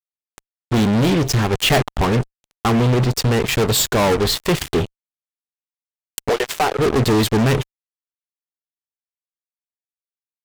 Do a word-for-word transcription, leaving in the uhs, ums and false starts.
we needed to have a checkpoint, and we needed to make sure the score was fifty. Well, in fact, what we'll do is we'll make